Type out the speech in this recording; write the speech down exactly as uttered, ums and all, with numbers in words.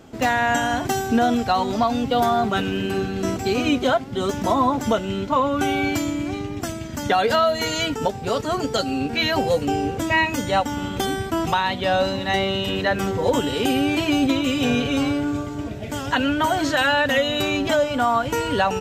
ca, nên cầu mong cho mình chỉ chết được một mình thôi. Trời ơi, một võ tướng từng kiêu hùng ngang dọc, mà giờ này đành khổ lĩ vì yêu. Anh nói ra đây với nỗi lòng